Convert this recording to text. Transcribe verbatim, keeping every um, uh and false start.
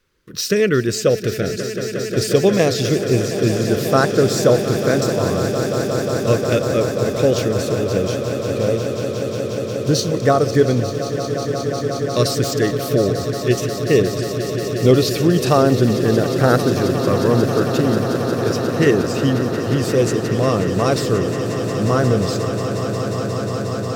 Standard is self-defense. The civil mastership is, is the de facto self-defense arm of, of, of a culture and civilization. Okay? This is what God has given us the state for. It's His. Notice three times in, in that passage of Romans thirteen, it's His. He, he says it's mine, my servant, my minister.